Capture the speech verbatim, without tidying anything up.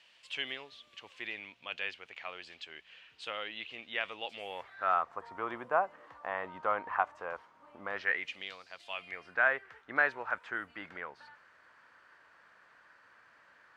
It's two meals, which will fit in my day's worth of calories into. So you can you have a lot more uh, flexibility with that, and you don't have to measure each meal and have five meals a day. You may as well have two big meals.